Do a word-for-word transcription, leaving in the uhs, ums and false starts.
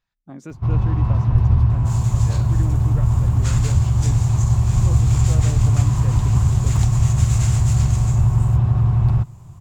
Thanks. That's, that's really fascinating. And yeah. I really want to congratulate you on what is not just a survey of the landscape, but it's